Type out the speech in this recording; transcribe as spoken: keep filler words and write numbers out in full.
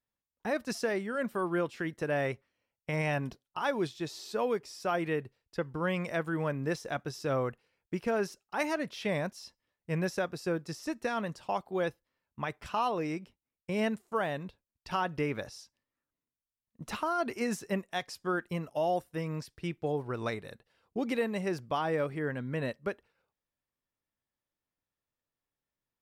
I have to say, you're in for a real treat today, and I was just so excited to bring everyone this episode because I had a chance in this episode to sit down and talk with my colleague and friend, Todd Davis. Todd is an expert in all things people related. We'll get into his bio here in a minute, but